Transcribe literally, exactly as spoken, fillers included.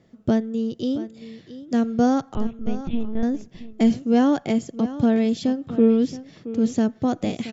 accompanying number of maintenance as well as operation crews to support that